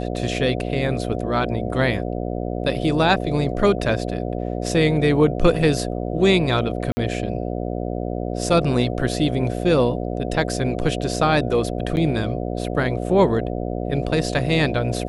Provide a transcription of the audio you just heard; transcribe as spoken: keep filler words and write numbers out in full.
to shake hands with Rodney Grant that he laughingly protested, saying they would put his wing out of commission. Suddenly perceiving Phil, the Texan pushed aside those between them, sprang forward, and placed a hand on